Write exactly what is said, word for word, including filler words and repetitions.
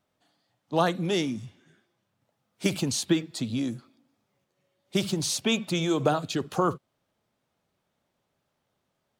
like me, he can speak to you. He can speak to you about your purpose.